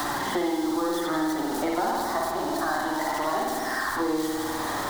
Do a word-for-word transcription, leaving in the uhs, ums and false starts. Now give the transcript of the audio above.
the worst ranking ever happening uh, in Adelaide, with